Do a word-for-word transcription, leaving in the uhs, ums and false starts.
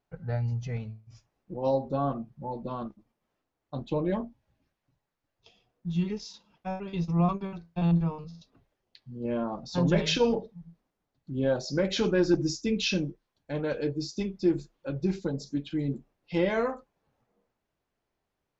than Jane. Well done, well done. Antonio? Gilles, Harry is longer than Jones. Yeah, so and make Jane. sure, yes, make sure there's a distinction and a, a distinctive a difference between hair